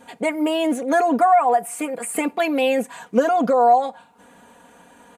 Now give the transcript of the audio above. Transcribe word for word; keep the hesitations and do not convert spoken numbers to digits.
that means little girl. It sim- simply means little girl